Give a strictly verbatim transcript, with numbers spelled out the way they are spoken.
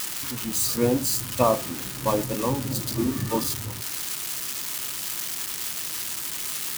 His friends startled by the longest route possible.